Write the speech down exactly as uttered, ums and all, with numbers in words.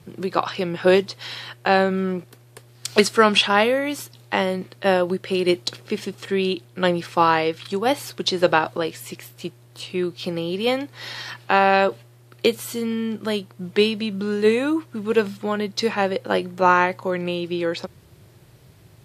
we got him hood. Um, it's from Shires, and uh, we paid it fifty-three ninety-five U S, which is about like sixty-two Canadian. Uh, it's in like baby blue. We would have wanted to have it like black or navy or something.